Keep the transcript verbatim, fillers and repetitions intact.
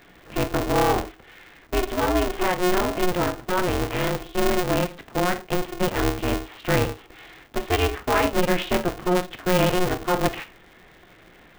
Paper walls. These dwellings had no indoor plumbing, and human waste poured into the unpaved streets. The city's white leadership opposed creating the public